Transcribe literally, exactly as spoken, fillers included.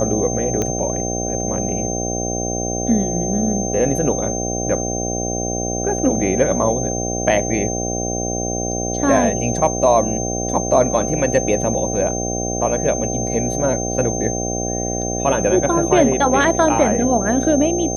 เราดูแบบไม่ได้ดูสปอยอะไรประมาณนี้อืมแต่อันนี้สนุกอ่ะแบบก็สนุกดีเรื่องเมาส์เนี่ยแปลกดีแต่จริงชอบตอนชอบตอนก่อนที่มันจะเปลี่ยนสมองเสือตอนนั้นคือแบบมันอินเทนส์มากสนุกดีพอหลังจากนั้นก็ค่อยๆแต่ว่าไอ้ตอนเปลี่ยนสมองนั่นคือไม่มี